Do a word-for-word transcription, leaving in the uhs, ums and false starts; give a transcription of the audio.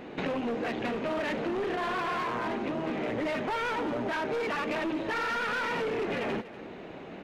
Somos las cantoras de un rayo, le vamos a ir a cantar.